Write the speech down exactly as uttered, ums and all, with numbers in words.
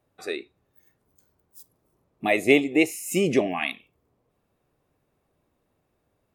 isso aí. Mas ele decide online.